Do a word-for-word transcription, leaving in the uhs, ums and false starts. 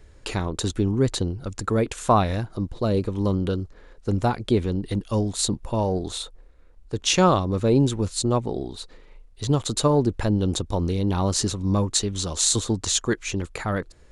account has been written of the great fire and plague of London than that given in Old Saint Paul's. The charm of Ainsworth's novels is not at all dependent upon the analysis of motives or subtle description of character.